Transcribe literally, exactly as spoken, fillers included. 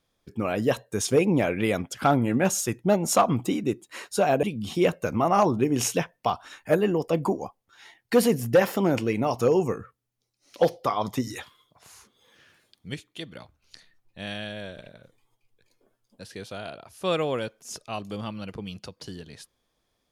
några jättesvängar rent genremässigt, men samtidigt så är det tryggheten man aldrig vill släppa eller låta gå. 'Cause it's definitely not over. åtta av tio. Mycket bra. Eh, jag ska säga så här. Förra årets album hamnade på min topp tio-list.